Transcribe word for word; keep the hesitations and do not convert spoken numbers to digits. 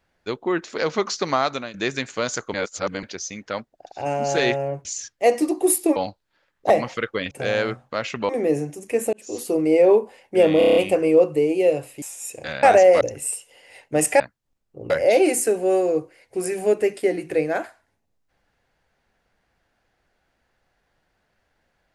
Eu curto. Eu fui acostumado, né? Desde a infância, como sabemos assim, então, não sei. Ah, é tudo costume. Bom, com uma É, frequência. É, eu tá. acho bom. Costume mesmo, tudo questão de costume. Eu, minha mãe Sim, também odeia pizza. é, Cara, faz é. parte. Mas, cara, É, é parte. isso. Eu vou. Inclusive, vou ter que ir ali treinar.